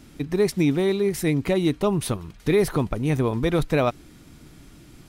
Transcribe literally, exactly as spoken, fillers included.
Tres niveles en calle Thompson. Tres compañías de bomberos trabajan